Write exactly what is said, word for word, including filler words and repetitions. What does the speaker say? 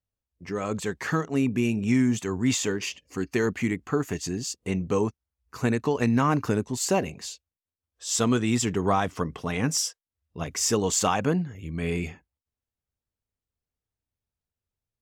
Drugs are currently being used or researched for therapeutic purposes in both clinical and non-clinical settings. Some of these are derived from plants, like psilocybin. You may